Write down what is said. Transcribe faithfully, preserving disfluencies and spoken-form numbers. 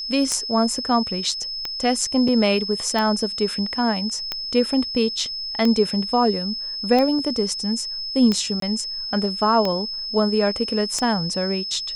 This once accomplished, tests can be made with sounds of different kinds, different pitch, and different volume, varying the distance, the instruments, and the vowel when the articulate sounds are reached.